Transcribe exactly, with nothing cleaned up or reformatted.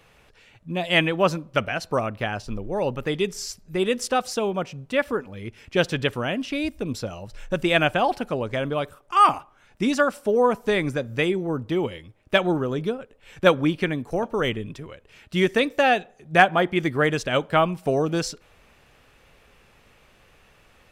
And it wasn't the best broadcast in the world, but they did they did stuff so much differently just to differentiate themselves that the N F L took a look at it and be like, ah, these are four things that they were doing that were really good, that we can incorporate into it. Do you think that that might be the greatest outcome for this